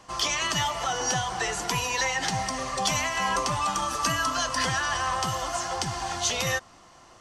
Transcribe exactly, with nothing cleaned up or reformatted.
Can't help but love this feeling. Carols fill the crowds. Cheer